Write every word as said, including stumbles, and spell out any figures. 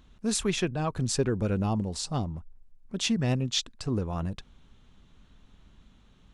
This we should now consider but a nominal sum, but she managed to live on it.